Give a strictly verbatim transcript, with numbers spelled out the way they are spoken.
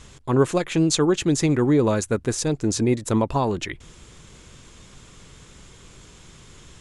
On reflection, Sir Richmond seemed to realize that this sentence needed some apology.